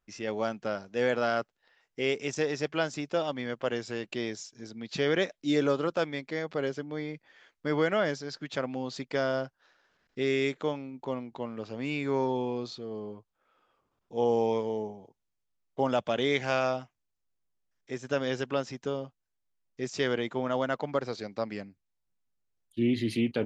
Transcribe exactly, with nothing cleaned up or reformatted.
Y si aguanta, de verdad. Eh, ese, ese plancito a mí me parece que es, es muy chévere. Y el otro también que me parece muy, muy bueno es escuchar música eh, con, con, con los amigos o, o con la pareja. Ese también, ese plancito es chévere y con una buena conversación también. Sí, sí, sí,